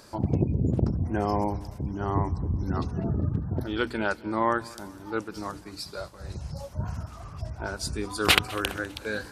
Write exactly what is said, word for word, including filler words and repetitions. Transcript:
No, no, no. You're looking at north and a little bit northeast that way. That's the observatory right there.